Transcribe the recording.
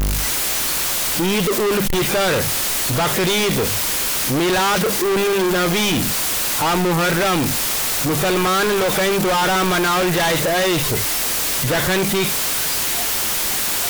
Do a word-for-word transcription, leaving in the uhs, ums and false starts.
ईद उल फितर, बकरीद, मिलाद उल नबी आ मुहर्रम मुसलमान लोकनि द्वारा मनाओल जाइत अछि, जखन कि